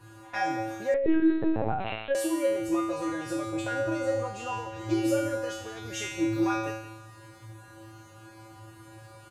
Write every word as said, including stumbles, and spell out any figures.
Jak przesunie, więc Marta zorganizowała jakąś tam imprezę urodzinową i w zamian też pojawił się King Maty.